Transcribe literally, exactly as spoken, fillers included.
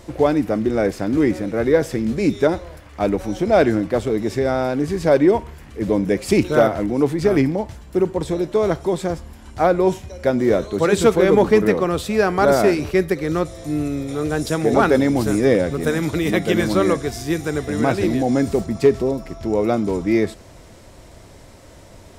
Juan, y también la de San Luis. En realidad se invita a los funcionarios, en caso de que sea necesario, eh, donde exista claro. algún oficialismo, claro. pero por sobre todas las cosas a los candidatos. Por eso, eso que vemos que gente conocida, Marce, claro. y gente que no, no enganchamos que no mano. tenemos o sea, ni idea. No quién, tenemos ni idea no quiénes son idea. los que se sienten en primera Más, línea. En un momento Pichetto, que estuvo hablando diez